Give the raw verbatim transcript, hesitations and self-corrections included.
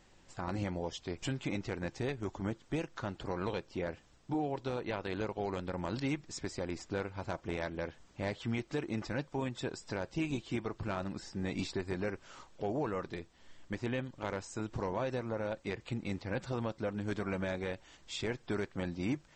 Sany hem goşdy. Çünki interneti hökümet bir kontrolluk etýär. Bu orada ýagdaýlar gowlandyrmaly diýip spesialistler hasaplaýarlar. Häkimetler internet boýunça strategik bir planyň üstünde işleteler, gowalardy. Meselem, garaşsyz providerlara erkin internet hyzmatlaryny hödürlemäge şert döretmeli diýip